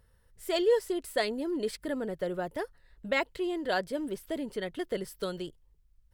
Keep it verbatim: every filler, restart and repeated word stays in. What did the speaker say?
Seleucid సైన్యం నిష్క్రమణ తరువాత, బాక్ట్రియన్ రాజ్యం విస్తరించినట్లు తెలుస్తోంది.